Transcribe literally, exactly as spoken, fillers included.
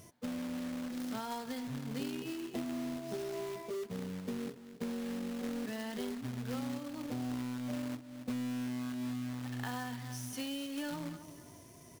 falling leaves, red and gold. I see your